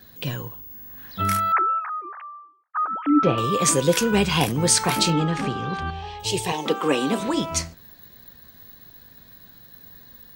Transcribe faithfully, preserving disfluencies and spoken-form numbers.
Go. One day, as the little red hen was scratching in a field, she found a grain of wheat.